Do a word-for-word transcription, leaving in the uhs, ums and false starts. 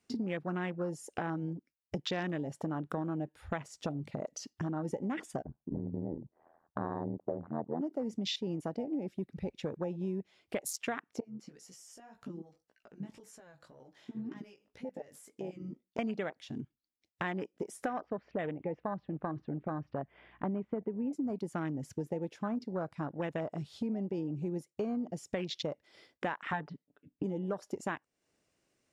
when I was um, a journalist and I'd gone on a press junket and I was at NASA. Mm-hmm. And they had one of those machines, I don't know if you can picture it, where you get strapped into, it's a circle, a metal circle, mm-hmm. and it pivots in any direction. And it, it starts off slow and it goes faster and faster and faster. And they said the reason they designed this was they were trying to work out whether a human being who was in a spaceship that had, you know, lost its act